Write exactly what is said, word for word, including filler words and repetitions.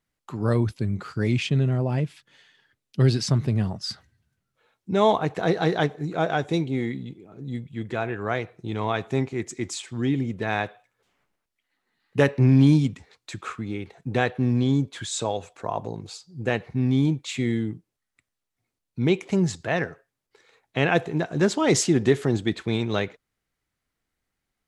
growth and creation in our life, or is it something else? No, I I I I think you you you got it right. You know, I think it's it's really that that need to create, that need to solve problems, that need to make things better. And I th- that's why I see the difference between like